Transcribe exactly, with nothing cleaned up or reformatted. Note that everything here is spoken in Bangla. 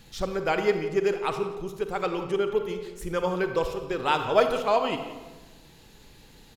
সামনে দাঁড়িয়ে নিজেদের আসল খুঁজতে থাকা লোকজনের প্রতি সিনেমা হলের দর্শকদের রাগ হওয়াই তো স্বাভাবিক।